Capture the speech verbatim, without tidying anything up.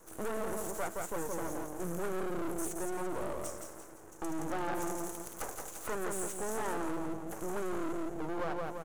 one of the structures of weaves the world, and then from the stem we work.